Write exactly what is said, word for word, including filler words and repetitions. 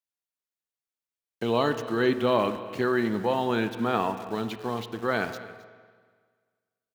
A large gray dog carrying a ball in its mouth runs across the grass.